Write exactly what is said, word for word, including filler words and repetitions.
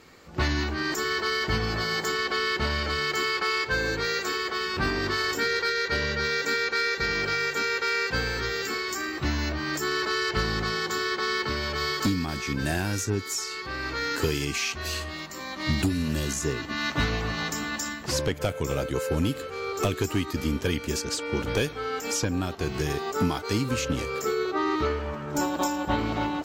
Imaginează-ți că ești Dumnezeu. Spectacol radiofonic alcătuit din trei piese scurte, semnate de Matei Vișniec.